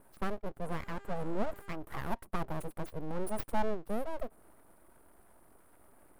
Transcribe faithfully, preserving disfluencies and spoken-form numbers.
fand mit dieser Autoimmunkrankheit, bei der sich das Immunsystem gegen die